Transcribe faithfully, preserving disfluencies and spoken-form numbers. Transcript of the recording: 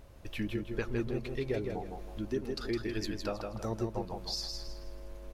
L'étude permet donc également de démontrer des résultats d'indépendance.